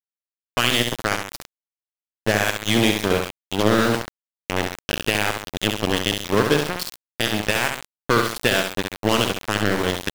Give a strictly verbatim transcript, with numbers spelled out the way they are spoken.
finance practice that you need to learn and adapt and implement into your business. And that first step is one of the primary ways to